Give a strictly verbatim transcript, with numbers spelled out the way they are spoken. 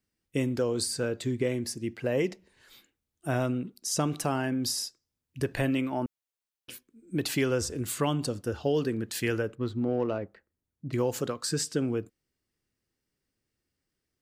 in those uh, two games that he played. Um, sometimes, depending on midfielders in front of the holding midfielder, it was more like the orthodox system with